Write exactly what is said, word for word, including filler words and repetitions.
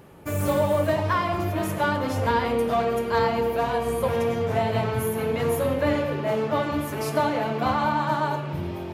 So beeinflusst war ich Neid und Eifersucht, werden sie mir zu Willen und sind steuerbar.